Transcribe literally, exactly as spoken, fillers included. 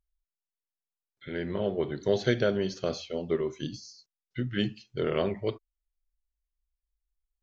Les membres du conseil d'administration de l'Office public de la langue bretonne.